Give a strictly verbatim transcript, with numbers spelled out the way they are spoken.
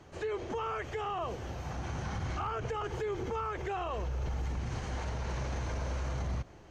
Tupaco! Aldo Tupaco!